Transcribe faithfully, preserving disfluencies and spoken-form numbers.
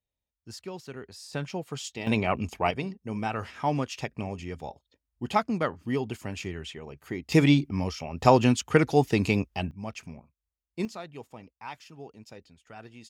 The skills that are essential for standing out and thriving, no matter how much technology evolved. We're talking about real differentiators here, like creativity, emotional intelligence, critical thinking, and much more. Inside, you'll find actionable insights and strategies